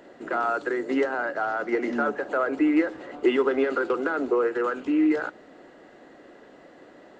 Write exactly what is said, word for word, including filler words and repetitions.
cada tres días a, a vializarse hasta Valdivia. Ellos venían retornando desde Valdivia